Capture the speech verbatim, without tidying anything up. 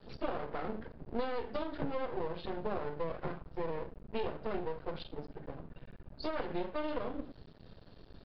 sådan. När de för några år sedan valde att eh, delta i vårt forskningsprogram så arbetade de